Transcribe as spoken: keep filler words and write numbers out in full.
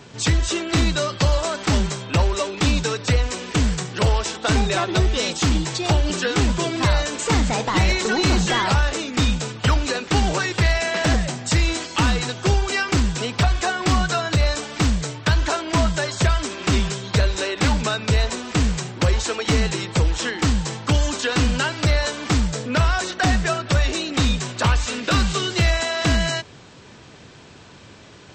亲亲你的额头，搂搂你的肩，若是咱俩能一起同枕共眠，下载版一生一世爱你，永远不会变。亲爱的姑娘，你看看我的脸，感叹我在想你，眼泪流满面。为什么夜里总是孤枕难眠？那是代表对你扎心的思念。